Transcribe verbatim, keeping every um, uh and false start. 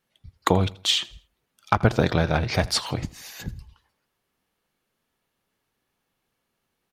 Goets, Aberdegleddau Lletchwith.